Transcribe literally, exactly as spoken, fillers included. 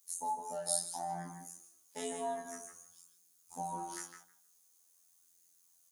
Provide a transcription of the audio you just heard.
Focus on air, core.